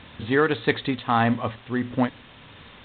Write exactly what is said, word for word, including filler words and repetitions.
zero to sixty time of three point